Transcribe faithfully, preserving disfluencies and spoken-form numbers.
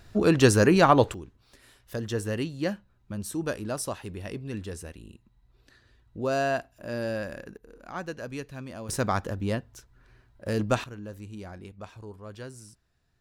والجزرية على طول، فالجزرية منسوبة إلى صاحبها ابن الجزري، وعدد أبياتها مئة وسبعة أبيات. البحر الذي هي عليه بحر الرجز،